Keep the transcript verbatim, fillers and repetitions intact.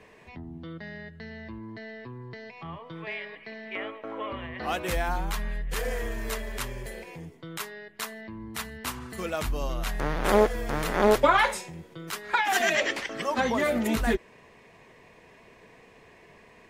Olha, collabore. What? Hey!